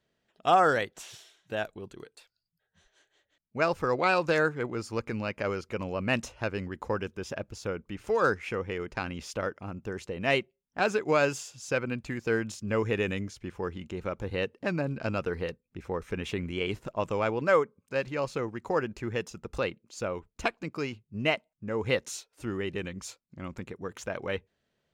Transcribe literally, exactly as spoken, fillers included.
All right. That will do it. Well, for a while there, it was looking like I was going to lament having recorded this episode before Shohei Ohtani's start on Thursday night. As it was, seven and two-thirds no-hit innings before he gave up a hit, and then another hit before finishing the eighth, although I will note that he also recorded two hits at the plate, so technically net no hits through eight innings. I don't think it works that way.